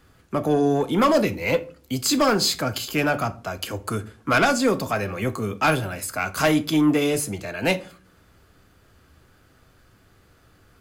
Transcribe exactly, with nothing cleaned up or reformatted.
まあ、こう、今までね、一番しか聴けなかった曲。まあ、ラジオとかでもよくあるじゃないですか。解禁です、みたいなね。